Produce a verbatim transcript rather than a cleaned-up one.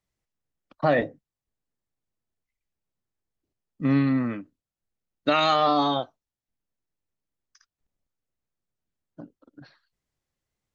はい。うん。ああ、